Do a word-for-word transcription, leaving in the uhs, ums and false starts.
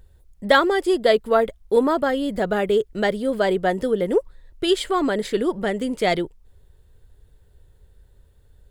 దామాజీ గైక్వాడ్, ఉమాబాయి దభాడే మరియు వారి బంధువులను పీష్వా మనుషులు బంధించారు.